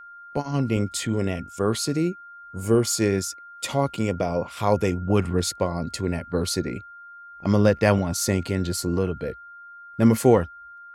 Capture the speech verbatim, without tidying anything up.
responding to an adversity versus talking about how they would respond to an adversity. I'm going to let that one sink in just a little bit. Number four,